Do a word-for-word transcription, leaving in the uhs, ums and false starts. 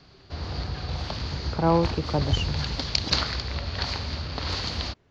караоке кадышева.